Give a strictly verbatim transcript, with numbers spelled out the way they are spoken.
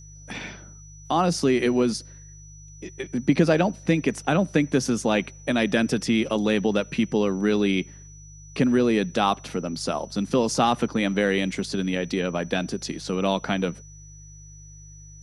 honestly, it was it, because I don't think it's, I don't think this is like an identity, a label that people are really, can really adopt for themselves. And philosophically, I'm very interested in the idea of identity. So it all kind of